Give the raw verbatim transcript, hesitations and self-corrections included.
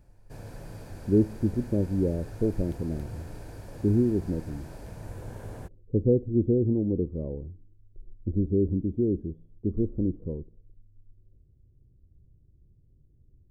Wees gevoed naar Via, vol van genade. De Heer is met u. Gij zijt gezegend onder de vrouwen. En gezegend is Jezus, de vrucht van uw schoot.